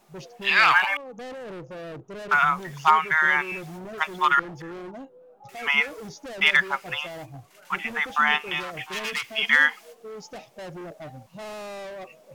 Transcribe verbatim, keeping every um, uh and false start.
باش تكون ضروري في الدراري خدموا بزاف الدراري ولاد الناس اللي عندهم زوينه يستاهل هذه اللقب صراحه. What do you think, Brandon? You should be leader. يستحق هذه اللقب.